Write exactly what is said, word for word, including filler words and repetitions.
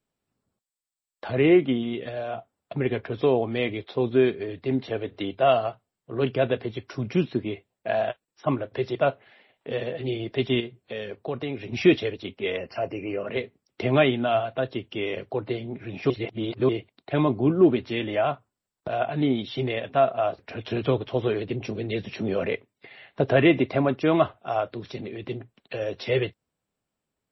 다레기 아메리카 초소 메기 초즈 딤체베티다 로이카다 페이지 투주스기 삼라 페이지다 아니 페이지 코딩 링슈 제베지게 차디기 요레 땡아이나 따지게 코딩 링슈 제비 테마 굴루베 제리아 아니 신에 다 저저 초소 요즘 중에 내도 중요하래 다 다레디 테마 중아 아 독신 요즘 제베